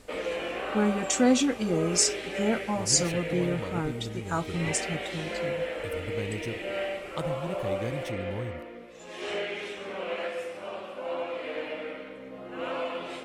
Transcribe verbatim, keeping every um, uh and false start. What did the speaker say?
Where your treasure is, there also will be your heart, the alchemist had told him. Efendim manager, അതെങ്ങനെ കൈകാര്യം ചെയ്യുമോ എന്ന്